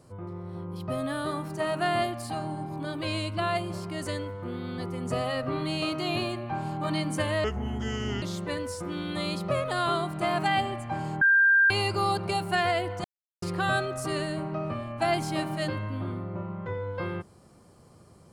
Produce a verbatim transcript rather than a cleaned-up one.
Ich bin auf der Weltsuche nach mir Gleichgesinnten mit denselben Ideen und denselben Gespinsten. Ich bin auf der Welt, wo mir gut gefällt. Ich konnte welche finden.